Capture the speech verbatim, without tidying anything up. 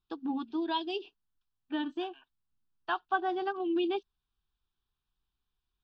तो बहुत दूर आ गई घर से। तब पता चला मम्मी ने